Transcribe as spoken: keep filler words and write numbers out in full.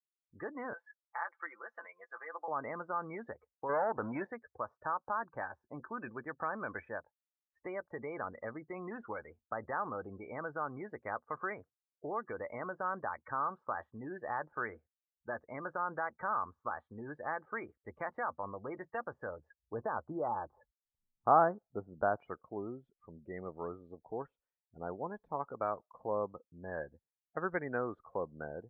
Good news. Ad-free listening is available on Amazon Music for all the music plus top podcasts included with your Prime membership. Stay up to date on everything newsworthy by downloading the Amazon Music app for free or go to amazon.com slash news ad free. That's amazon.com slash news ad free to catch up on the latest episodes without the ads. Hi, this is Bachelor Clues from Game of Roses, of course, and I want to talk about Club Med. Everybody knows Club Med.